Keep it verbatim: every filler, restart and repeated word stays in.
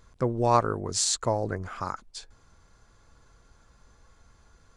The water was scalding hot.